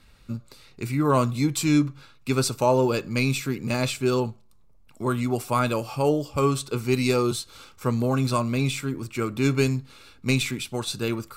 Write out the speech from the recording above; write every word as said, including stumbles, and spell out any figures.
If you are on YouTube, give us a follow at Main Street Nashville, where you will find a whole host of videos from Mornings on Main Street with Joe Dubin, Main Street Sports Today with